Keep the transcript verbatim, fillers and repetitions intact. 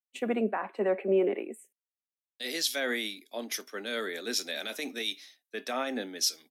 contributing back to their communities. It is very entrepreneurial, isn't it? And I think the the dynamism